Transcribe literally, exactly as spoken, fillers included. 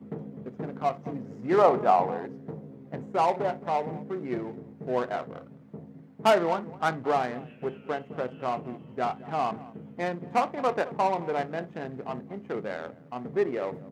It's going to cost you zero dollars and solve that problem for you forever. Hi, everyone. I'm Brian with French Press Coffee dot com. And talking about that column that I mentioned on the intro there, on the video,